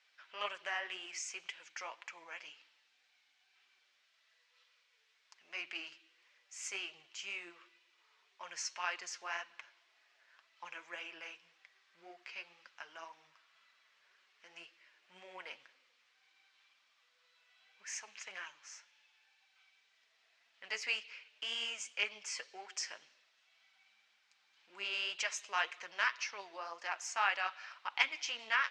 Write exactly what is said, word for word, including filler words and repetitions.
A lot of their leaves seem to have dropped already. Maybe seeing dew on a spider's web, on a railing, walking along in the morning, or something else. And as we ease into autumn, we, just like the natural world outside, our, our energy naturally